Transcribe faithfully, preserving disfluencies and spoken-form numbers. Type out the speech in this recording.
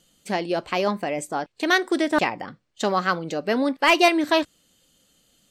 ایتالیا پیام فرستاد که من کودتا کردم. شما همونجا بمون و اگر میخوای